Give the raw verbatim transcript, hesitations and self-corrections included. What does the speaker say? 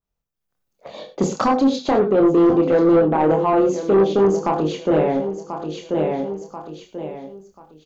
The Scottish champion being determined by the highest finishing Scottish player. Scottish player. Scottish player. Scottish player.